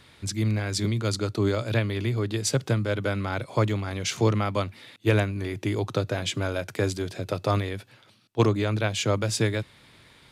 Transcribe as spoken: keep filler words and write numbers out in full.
Gimnázium igazgatója reméli, hogy szeptemberben már hagyományos formában jelenléti oktatás mellett kezdődhet a tanév. Porogi Andrással beszélget.